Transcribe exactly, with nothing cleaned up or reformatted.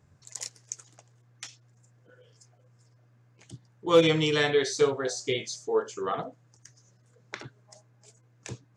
William Nylander, silver skates for Toronto.